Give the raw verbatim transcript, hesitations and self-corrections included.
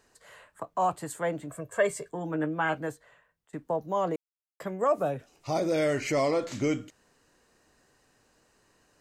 for artists ranging from Tracy Ullman and Madness to Bob Marley. Come Robbo. Hi there, Charlotte. Good